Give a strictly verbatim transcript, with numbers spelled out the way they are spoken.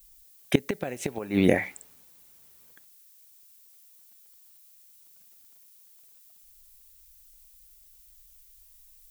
¿Qué te parece Bolivia?